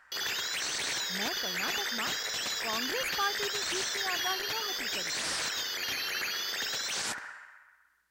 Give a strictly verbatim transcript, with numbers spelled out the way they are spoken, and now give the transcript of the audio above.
મેં કર્ણાટકમાં કોંગ્રેસ પાર્ટીની જીતની આગાહી નહોતી કરી.